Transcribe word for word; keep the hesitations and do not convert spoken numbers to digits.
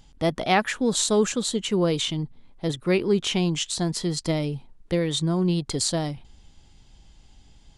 that the actual social situation has greatly changed since his day, there is no need to say.